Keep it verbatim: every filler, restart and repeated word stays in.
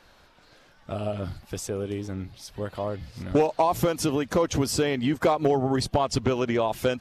uh, facilities and just work hard. You know? Well, offensively, Coach was saying you've got more responsibility offensively.